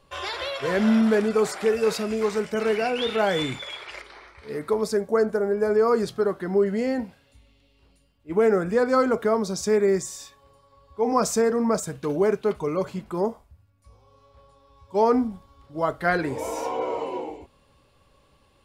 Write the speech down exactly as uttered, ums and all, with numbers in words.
Bienvenidos, queridos amigos del Terregalray. Eh, ¿Cómo se encuentran el día de hoy? Espero que muy bien. Y bueno, el día de hoy lo que vamos a hacer es cómo hacer un macetohuerto ecológico con guacales.